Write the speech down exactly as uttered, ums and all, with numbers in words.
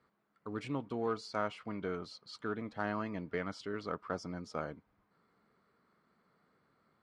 Original doors, sash windows, skirting tiling and banisters are present inside.